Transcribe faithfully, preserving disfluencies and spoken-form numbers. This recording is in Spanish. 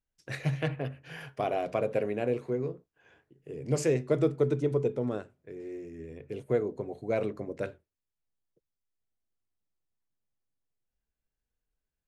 para, para terminar el juego. Eh, no sé, ¿cuánto, cuánto tiempo te toma eh, el juego, como jugarlo como tal?